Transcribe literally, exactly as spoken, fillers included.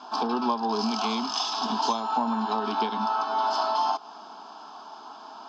Third level in the game, and platforming already getting